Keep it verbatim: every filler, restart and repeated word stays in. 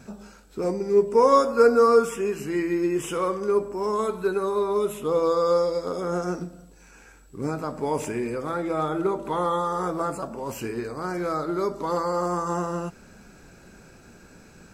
Somno podnosi, somno podnosan. Va à penser un galopin, va à penser un galopin.